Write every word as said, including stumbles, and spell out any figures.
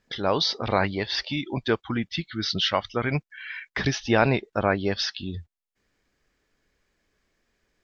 Klaus Rajewski und der Politikwissenschaftlerin Christiane Rajewski.